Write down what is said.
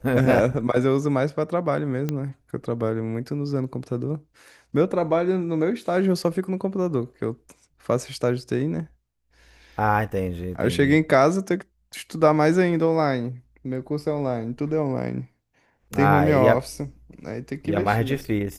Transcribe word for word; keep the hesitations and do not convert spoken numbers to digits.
É, mas eu uso mais para trabalho mesmo, né? Que eu trabalho muito usando computador. Meu trabalho, no meu estágio, eu só fico no computador, porque eu faço estágio de T I, né? Ah, entendi, Aí eu chego entendi. em casa, eu tenho que estudar mais ainda online. Meu curso é online, tudo é online. Tem Ah, home e é, office, aí tem que e é mais investir nisso. difícil.